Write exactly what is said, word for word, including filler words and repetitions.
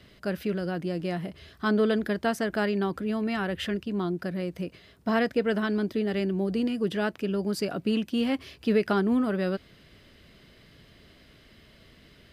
Curfew लगा दिया गया है। आंदोलनकर्ता सरकारी नौकरियों में आरक्षण की मांग कर रहे थे। भारत के प्रधानमंत्री नरेंद्र मोदी ने गुजरात के लोगों से अपील की है कि वे कानून और व्यवस्था